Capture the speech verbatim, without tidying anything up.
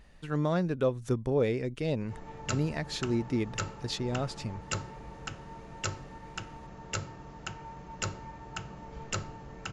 was reminded of the boy again, and he actually did as she asked him.